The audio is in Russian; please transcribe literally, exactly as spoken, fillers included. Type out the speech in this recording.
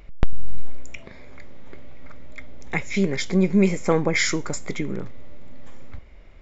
афина что не вместит в самую большую кастрюлю